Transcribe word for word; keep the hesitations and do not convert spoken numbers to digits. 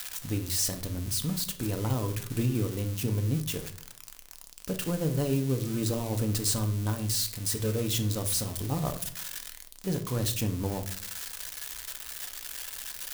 These sentiments must be allowed real in human nature, but whether they will resolve into some nice considerations of self-love is a question more